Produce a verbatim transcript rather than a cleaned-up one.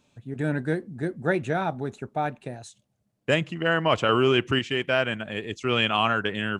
You're doing a good, good, great job with your podcast. Thank you very much. I really appreciate that. And it's really an honor to inter-